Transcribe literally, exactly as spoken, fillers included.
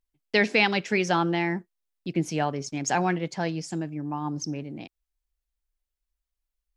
There's family trees on there. You can see all these names. I wanted to tell you some of your mom's maiden names.